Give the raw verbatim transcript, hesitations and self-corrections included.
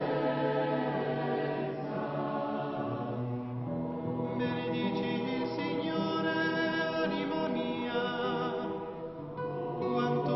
Benedici, Signore, anima mia, quanto